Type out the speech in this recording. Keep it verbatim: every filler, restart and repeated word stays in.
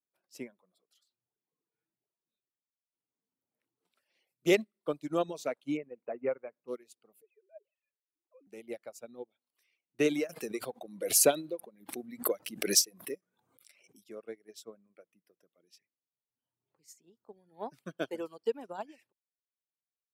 Sigan con nosotros. Bien, continuamos aquí en el taller de actores profesionales con Delia Casanova. Delia, te dejo conversando con el público aquí presente y yo regreso en un ratito, ¿te parece? Pues sí, cómo no, pero no te me vayas.